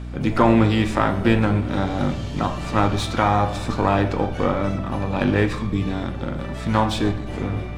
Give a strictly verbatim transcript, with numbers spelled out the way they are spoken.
Die komen hier vaak binnen uh, nou, vanuit de straat, vergeleid op uh, allerlei leefgebieden, uh, financiën. Uh,